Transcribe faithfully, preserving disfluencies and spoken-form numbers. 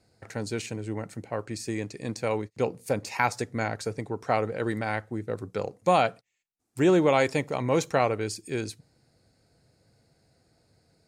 transition as we went from PowerPC into Intel. We built fantastic Macs. I think we're proud of every Mac we've ever built. But really what I think I'm most proud of is, is